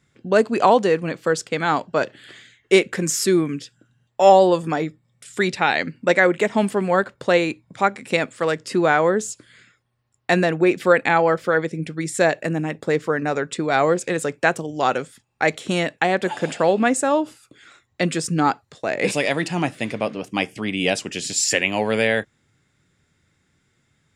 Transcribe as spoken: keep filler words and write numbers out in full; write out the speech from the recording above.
like we all did when it first came out, but it consumed all of my free time. Like I would get home from work, play Pocket Camp for like two hours, and then wait for an hour for everything to reset, and then I'd play for another two hours. And it's like, that's a lot of, I can't, I have to control myself and just not play. It's like every time I think about with my three D S, which is just sitting over there,